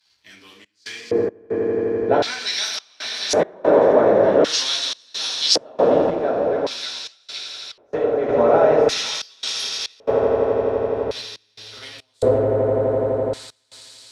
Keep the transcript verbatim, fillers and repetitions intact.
en dos mil seis. La